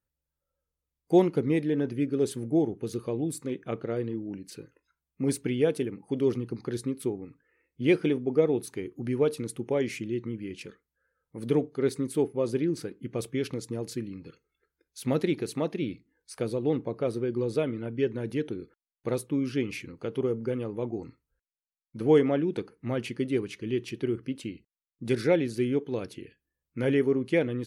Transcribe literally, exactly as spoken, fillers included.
Конка медленно двигалась в гору по захолустной окраинной улице. Мы с приятелем, художником Краснецовым, ехали в Богородское убивать наступающий летний вечер. Вдруг Краснецов воззрился и поспешно снял цилиндр. «Смотри-ка, смотри», — сказал он, показывая глазами на бедно одетую, простую женщину, которую обгонял вагон. Двое малюток, мальчик и девочка лет четырех-пяти, держались за ее платье. На левой руке она несла